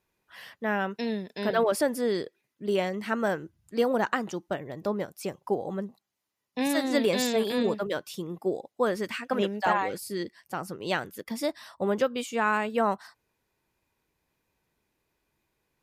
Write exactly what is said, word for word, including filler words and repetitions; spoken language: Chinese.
那嗯，嗯可能我甚至连他们连我的案主本人都没有见过，我们甚至连声音我都没有听过、嗯嗯、或者是他根本就不知道我是长什么样子，可是我们就必须要用